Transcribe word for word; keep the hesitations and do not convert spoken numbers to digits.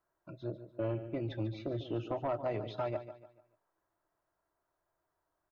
把这人变成现实，说话带有沙哑。